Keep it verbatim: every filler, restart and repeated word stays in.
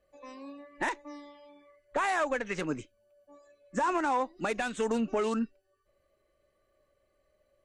काय अवघड आहे त्याच्यामध्ये? जा म्हणा हो मैदान सोडून पळून.